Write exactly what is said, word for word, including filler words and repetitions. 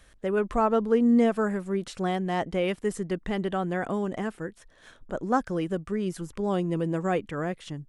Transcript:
They would probably never have reached land that day if this had depended on their own efforts, but luckily the breeze was blowing them in the right direction.